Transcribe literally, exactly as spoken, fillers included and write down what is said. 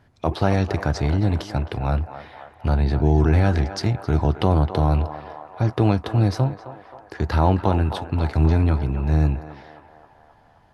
어플라이 할 때까지 일 년의 기간 동안 나는 이제 뭐를 해야 될지, 그리고 어떠한 어떠한 활동을 통해서 그 다음번은 조금 더 경쟁력 있는